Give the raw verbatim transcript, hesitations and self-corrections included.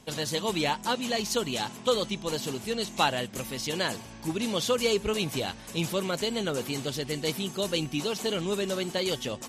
De Segovia, Ávila y Soria. Todo tipo de soluciones para el profesional. Cubrimos Soria y provincia. Infórmate en el novecientos setenta y cinco veintidós cero nueve noventa y ocho